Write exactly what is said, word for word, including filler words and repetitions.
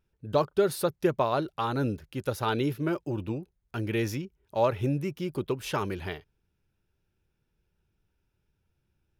Doctor ستیہ پال آنند کی تصانیف میں اردو، انگریزی اور ہندی کی کتب شامل ہیں۔